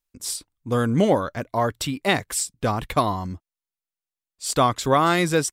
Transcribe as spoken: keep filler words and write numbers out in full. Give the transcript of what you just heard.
Learn more at R T X dot com. Stocks rise as